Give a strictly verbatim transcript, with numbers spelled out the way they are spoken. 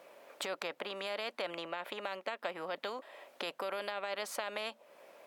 જો કે પ્રીમિયરે તેમની માફી માંગતા કહ્યું હતું કે કોરોના વાયરસ સામે